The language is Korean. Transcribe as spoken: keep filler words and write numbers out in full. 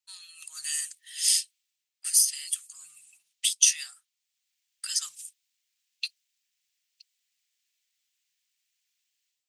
그런 거는 글쎄 조금 비추야. 그래서